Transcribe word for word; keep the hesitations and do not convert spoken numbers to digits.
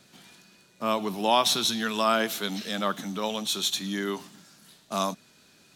uh, with losses in your life, and, and our condolences to you. Uh,